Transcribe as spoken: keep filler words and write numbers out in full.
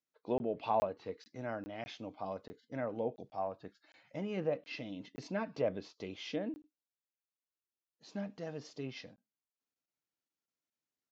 global politics, in our national politics, in our local politics, any of that change, it's not devastation. It's not devastation.